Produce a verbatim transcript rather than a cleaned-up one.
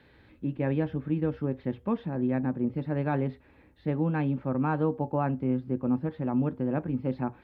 y que había sufrido su exesposa, Diana, princesa de Gales, según ha informado poco antes de conocerse la muerte de la princesa